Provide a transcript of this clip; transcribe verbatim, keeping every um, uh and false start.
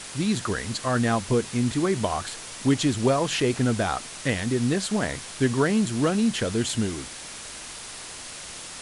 These grains are now put into a box which is well shaken about, and in this way, the grains run each other smooth.